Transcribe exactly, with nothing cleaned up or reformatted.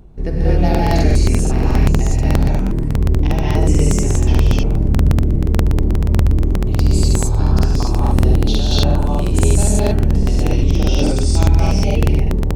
The polarity lines as is natural. It is part of the nature of the earth, the nature of society.